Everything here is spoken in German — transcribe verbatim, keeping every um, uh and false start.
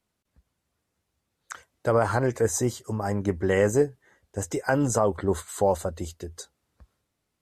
Dabei handelt es sich um ein Gebläse, das die Ansaugluft vorverdichtet.